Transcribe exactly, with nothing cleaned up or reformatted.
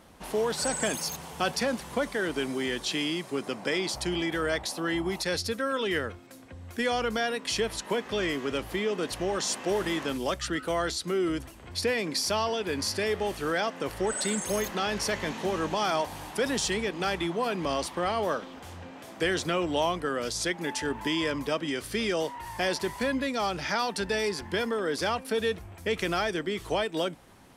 Four seconds, a tenth quicker than we achieved with the base two liter X three we tested earlier. The automatic shifts quickly with a feel that's more sporty than luxury cars smooth, staying solid and stable throughout the fourteen point nine second quarter mile, finishing at ninety-one miles per hour. There's no longer a signature B M W feel, as depending on how today's Bimmer is outfitted, it can either be quite luxurious